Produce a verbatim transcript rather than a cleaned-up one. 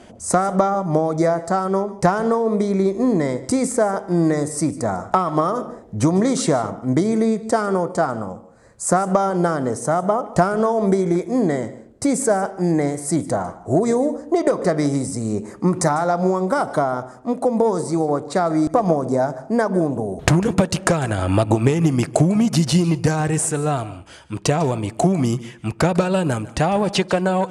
saba moja tano tano mbili nne tisa nne sita ama jumlisha mbili tano tano saba nane saba tano mbili nne tisa nne sita. Huyu ni Dokta Bihizi, mtaalamu wa ngaka, mkombozi wa wachawi pamoja na gundu. Tunapatikana Magomeni Mikumi jijini Dar es Salaam, mtaa wa Mikumi mkabala na mtaa wa Chekanao.